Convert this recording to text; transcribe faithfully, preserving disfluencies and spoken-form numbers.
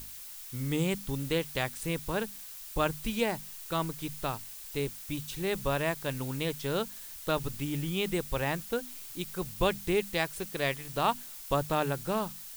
में तुं'दे टैक्सें पर परतियै कम्म कीता ते पिछले ब'रै कनूनें च तब्दीलियें दे परैंत्त इक बड्डे टैक्स क्रैडिट दा पता लग्गा।